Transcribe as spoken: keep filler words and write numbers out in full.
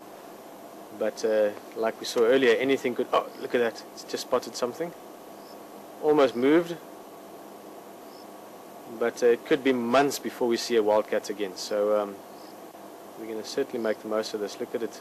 But uh, like we saw earlier, anything could... Oh, look at that. It's just spotted something. Almost moved. But uh, it could be months before we see a wildcat again. So um, we're going to certainly make the most of this. Look at it.